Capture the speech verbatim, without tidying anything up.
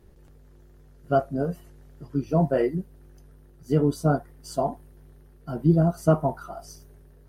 vingt-neuf rue Jean Bayle, zéro cinq, cent à Villars-Saint-Pancrace